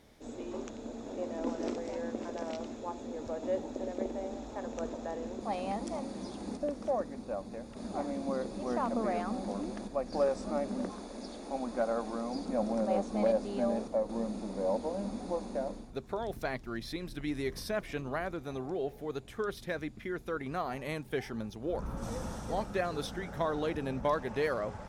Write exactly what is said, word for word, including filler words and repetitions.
see, you know, whenever you're kind of watching your budget and everything, kind of budget that in. Plan and there's car goods out there. I mean, we're you we're shop around. Like last night when we got our room, you know, one of those last minute uh, rooms available, and it worked out. The Pearl Factory seems to be the exception rather than the rule for the tourist-heavy Pier thirty-nine and Fisherman's Wharf. Walk down the streetcar-laden Embarcadero,